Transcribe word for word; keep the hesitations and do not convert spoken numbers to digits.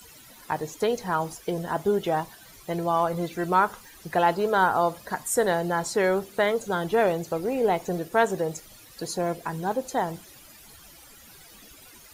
at the State House in Abuja. Meanwhile, in his remark, Galadima of Katsina, Nasiru thanked Nigerians for re-electing the president to serve another term.